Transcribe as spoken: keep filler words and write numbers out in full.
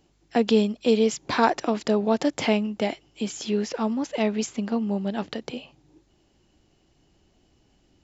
Again, it is part of the water tank that is used almost every single moment of the day.